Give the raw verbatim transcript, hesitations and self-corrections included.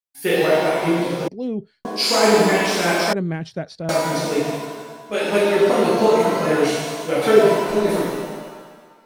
fit right back into the blue. Try to match that. Try to match that style. But like you're playing with different players, you know, different